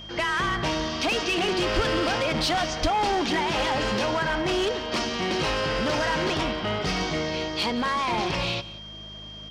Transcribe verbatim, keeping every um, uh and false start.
God, hasty, hasty pudding, but it just don't last. Know what I mean? Know what I mean? And my